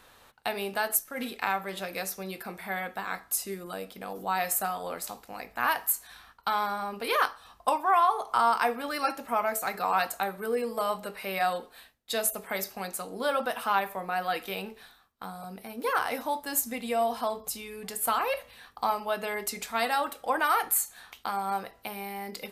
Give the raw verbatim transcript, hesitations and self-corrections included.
I mean, that's pretty average, I guess, when you compare it back to like, you know, Y S L or something like that. Um, but yeah, overall, uh, I really like the products I got. I really love the payout. Just the price point's a little bit high for my liking. Um, and yeah, I hope this video helped you decide on whether to try it out or not. Um, and if